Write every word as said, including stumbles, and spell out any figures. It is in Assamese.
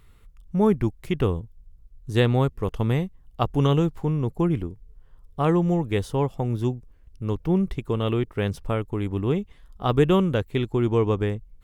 মই দুঃখিত যে মই প্ৰথমে আপোনালৈ ফোন নকৰিলোঁ আৰু মোৰ গেছৰ সংযোগ নতুন ঠিকনালৈ ট্ৰেন্সফাৰ কৰিবলৈ আবেদন দাখিল কৰিবৰ বাবে